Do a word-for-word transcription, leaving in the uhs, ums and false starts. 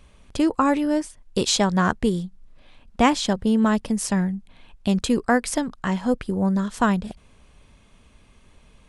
Too arduous it shall not be. That shall be my concern, and too irksome I hope you will not find it.